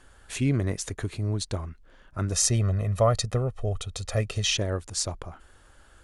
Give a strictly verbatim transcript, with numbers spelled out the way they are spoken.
A few minutes the cooking was done, and the seaman invited the reporter to take his share of the supper.